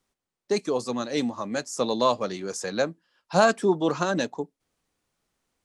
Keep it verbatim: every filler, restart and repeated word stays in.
De ki o zaman ey Muhammed sallallahu aleyhi ve sellem, hatu burhanekum,